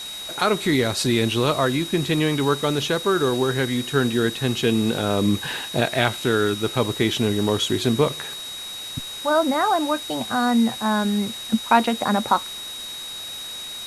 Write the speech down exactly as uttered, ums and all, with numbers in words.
Out of curiosity, Angela, are you continuing to work on the Shepherd, or where have you turned your attention um, after the publication of your most recent book? Well, now I'm working on um, a project on Apocalypse.